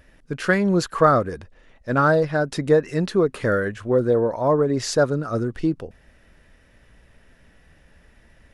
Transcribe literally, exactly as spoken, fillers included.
The train was crowded, and I had to get into a carriage where there were already seven other people.